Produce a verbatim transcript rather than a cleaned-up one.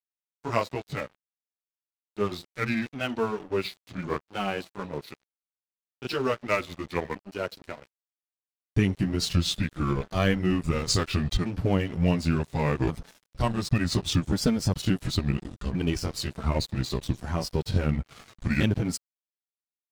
For House Bill ten, does any member wish to be recognized for a motion? The chair recognizes the gentleman from Jackson County. Thank you, Mister Speaker. I move that Section ten point one oh five of Congress Committee Substitute for Senate Substitute for Senate Committee Substitute for House Committee Substitute for House Bill ten for the Independence